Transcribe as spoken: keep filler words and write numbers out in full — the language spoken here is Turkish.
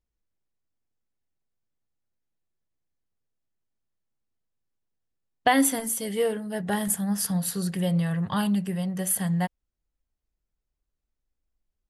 Ben seni seviyorum ve ben sana sonsuz güveniyorum. Aynı güveni de senden